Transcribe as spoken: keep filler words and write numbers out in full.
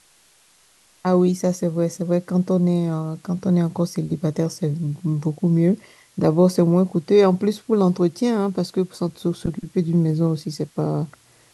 Ah oui, ça c'est vrai, c'est vrai, quand on est, euh, quand on est encore célibataire, c'est beaucoup mieux. D'abord, c'est moins coûteux, et en plus pour l'entretien, hein, parce que pour s'en- s'occuper d'une maison aussi, c'est pas,